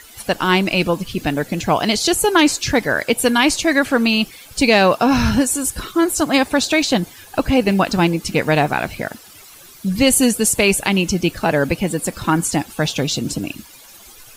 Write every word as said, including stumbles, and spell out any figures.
that I'm able to keep under control. And it's just a nice trigger. It's a nice trigger for me to go, oh, this is constantly a frustration. Okay, then what do I need to get rid of out of here? This is the space I need to declutter because it's a constant frustration to me.